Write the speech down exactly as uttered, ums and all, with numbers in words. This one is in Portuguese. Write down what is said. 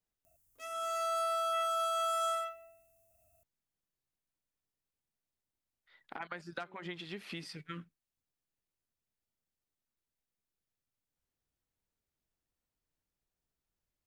Ah, mas lidar com gente é difícil, viu?